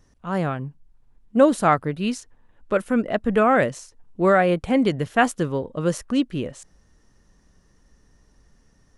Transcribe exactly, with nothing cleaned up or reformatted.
Ion. No, Socrates, but from Epidaurus, where I attended the festival of Asclepius.